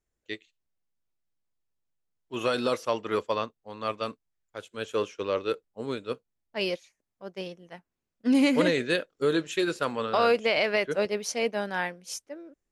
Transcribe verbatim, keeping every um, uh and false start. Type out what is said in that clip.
Erkek. Uzaylılar saldırıyor falan. Onlardan kaçmaya çalışıyorlardı. O muydu? Hayır, o değildi. O neydi? Öyle bir şey de sen bana Öyle önermiştin evet, çünkü. öyle bir şey de önermiştim.